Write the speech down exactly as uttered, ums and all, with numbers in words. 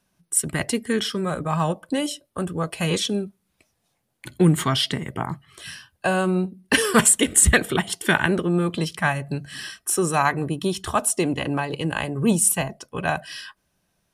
Sabbatical schon mal überhaupt nicht und Workation unvorstellbar. Ähm, was gibt's denn vielleicht für andere Möglichkeiten zu sagen, wie gehe ich trotzdem denn mal in ein Reset oder